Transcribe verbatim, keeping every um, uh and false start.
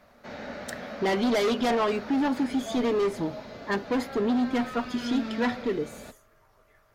La ville a également eu plusieurs officiers des maisons, un poste militaire fortifié cuarteles.